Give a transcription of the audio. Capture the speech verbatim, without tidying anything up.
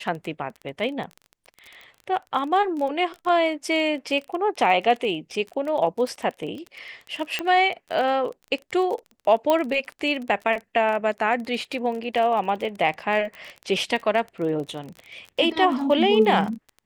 শান্তি বাঁধবে, তাই না? তা আমার মনে হয় যে যে কোনো জায়গাতেই যে কোনো অবস্থাতেই সবসময় আহ, একটু অপর ব্যক্তির ব্যাপারটা বা তার দৃষ্টিভঙ্গিটাও আমাদের দেখার চেষ্টা করা প্রয়োজন। এটা এইটা একদম ঠিক হলেই না, বললেন।